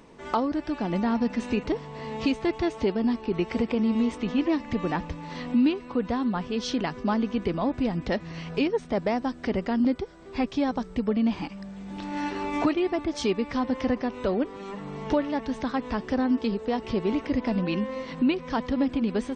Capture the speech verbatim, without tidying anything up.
අවුරුදු ගණනාවක සිට හිසට සෙවණක් ඉදිකර ගැනීමේ සිහිනයක් තිබුණත් මේ කුඩා මහේෂි ලක්මාලිගේ දෙමව්පියන්ට එය සැබෑවක් කරගන්නට හැකියාවක් තිබුණේ නැහැ. කුලිය වැඩ ජීවිකාව කරගත් ඔවුන් පොල්ලතු සහ ටකරන් කිහිපයක් හෙවිලි කරගනිමින් මේ කටුමැටි නිවස